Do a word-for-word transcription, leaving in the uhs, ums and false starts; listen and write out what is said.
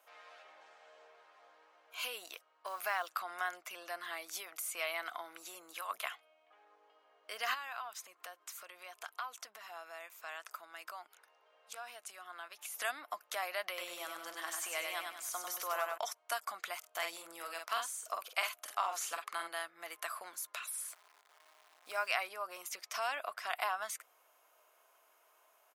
Hej och välkommen till den här ljudserien om yin-yoga. I det här avsnittet får du veta allt du behöver för att komma igång. Jag heter Johanna Wikström och guidar dig genom den här serien som består av åtta kompletta yin-yoga-pass och ett avslappnande meditationspass. Jag är yogainstruktör och har även